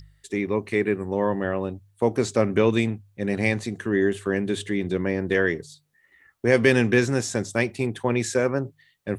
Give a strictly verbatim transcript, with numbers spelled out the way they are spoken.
located in Laurel, Maryland, focused on building and enhancing careers for industry in demand areas. We have been in business since nineteen twenty-seven